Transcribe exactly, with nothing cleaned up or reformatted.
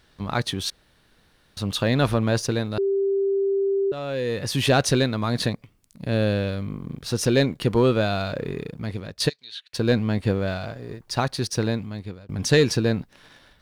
aktiv som træner for en masse talenter, så øh, jeg synes jeg, at talent er mange ting. Øh, så talent kan både være, øh, man kan være teknisk talent, man kan være øh, taktisk talent, man kan være mentalt talent.